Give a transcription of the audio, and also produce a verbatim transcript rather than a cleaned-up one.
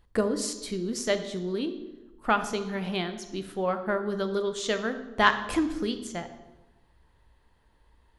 Ghosts too, said Julie, crossing her hands before her with a little shiver. That completes it.